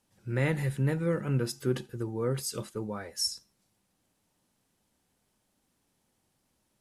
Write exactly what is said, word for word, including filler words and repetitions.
Men have never understood the words of the wise.